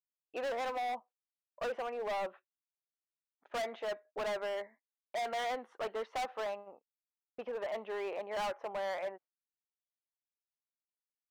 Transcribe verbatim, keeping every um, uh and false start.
either animal or someone you love, friendship, whatever, and they're in, like they're suffering because of an injury, and you're out somewhere and